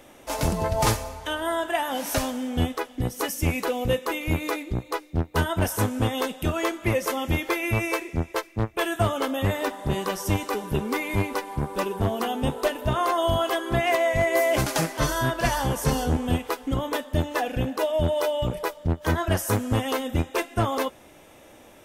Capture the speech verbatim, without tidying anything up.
Abrázame, necesito de ti. Abrázame, que hoy empiezo a vivir. Perdóname, pedacito de mí. Perdóname, perdóname. Abrázame, no me tengas rencor. Abrázame, di que todo